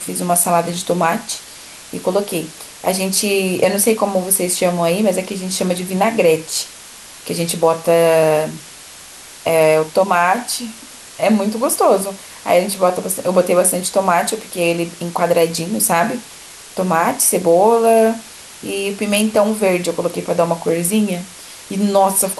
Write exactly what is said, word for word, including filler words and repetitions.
Fiz uma salada de tomate e coloquei. A gente, eu não sei como vocês chamam aí, mas aqui a gente chama de vinagrete. Que a gente bota é, o tomate, é muito gostoso. Aí a gente bota, eu botei bastante tomate, eu piquei ele em quadradinho, sabe? Tomate, cebola e pimentão verde eu coloquei pra dar uma corzinha. E nossa, ficou